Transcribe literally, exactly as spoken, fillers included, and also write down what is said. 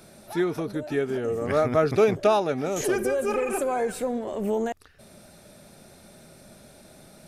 Cilë thot këtë tjetër, vazhdojnë tallen, ne? Se duhet të rrësoj shumë vullnet.